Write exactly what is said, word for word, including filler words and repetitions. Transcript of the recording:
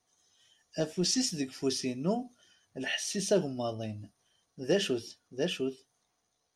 Afus-is deg ufus-inu, lḥess-is agemmaḍin, d acu-t, d acu-t?